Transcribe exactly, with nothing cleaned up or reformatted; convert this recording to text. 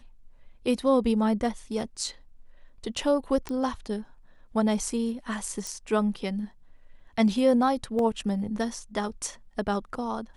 It will be my death yet, to choke with laughter when I see asses drunken, and hear night watchmen thus doubt about God.